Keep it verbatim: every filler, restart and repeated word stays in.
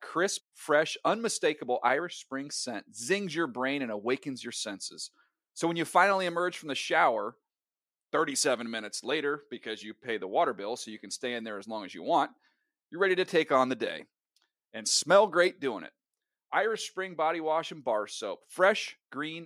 crisp, fresh, unmistakable Irish Spring scent zings your brain and awakens your senses. So when you finally emerge from the shower, thirty-seven minutes later, because you pay the water bill so you can stay in there as long as you want, you're ready to take on the day. And smell great doing it. Irish Spring Body Wash and Bar Soap. Fresh, green,